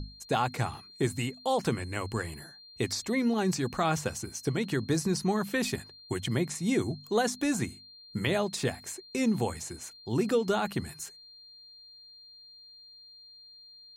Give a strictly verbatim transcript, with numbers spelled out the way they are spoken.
dot com is the ultimate no-brainer. It streamlines your processes to make your business more efficient, which makes you less busy. Mail checks, invoices, legal documents.